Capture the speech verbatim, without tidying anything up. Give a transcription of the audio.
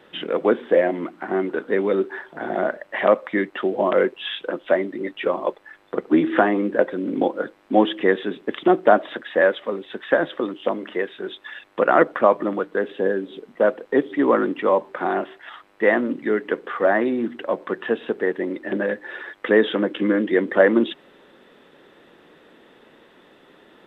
with them, and they will uh, help you towards uh, finding a job. But we find that in mo- most cases, it's not that successful. It's successful in some cases, but our problem with this is that if you are in JobPath, then you're deprived of participating in a place on a community employment